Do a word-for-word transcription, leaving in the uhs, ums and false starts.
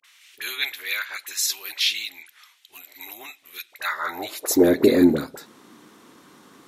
Irgendwer hat es so entschieden, und nun wird daran nichts mehr geändert.